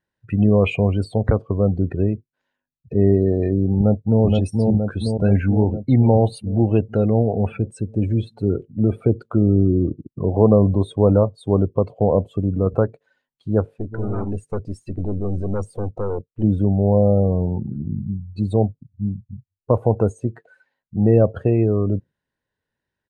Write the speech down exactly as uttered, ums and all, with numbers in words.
L'opinion a changé cent quatre-vingts degrés. Et maintenant, j'estime que c'est un joueur immense, bourré de talent. En fait, c'était juste le fait que Ronaldo soit là, soit le patron absolu de l'attaque, qui a fait que les statistiques de Benzema sont plus ou moins, disons, pas fantastiques. Mais après, euh, le